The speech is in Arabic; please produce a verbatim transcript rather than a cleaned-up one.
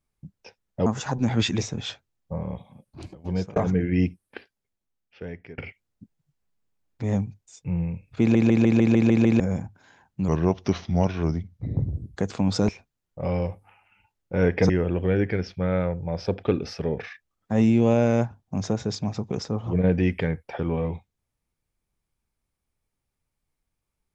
أو ما فيش حد ما يحبش اليسا يا باشا. آه أغنية الصراحه أيامي بيك، فاكر. جامد. مم. في اللي اللي اللي اللي اللي اللي اللي جربت في مرة دي. كانت في مسلسل. آه آه، كان أيوة الأغنية دي كان اسمها مع سبق الإصرار. ايوه، مسلسل اسمه سوق الإصرار. الأغنية دي كانت حلوة أوي.